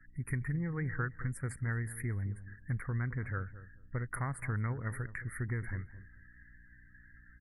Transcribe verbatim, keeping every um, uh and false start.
He continually hurt Princess Mary's feelings and tormented her, but it cost her no effort to forgive him.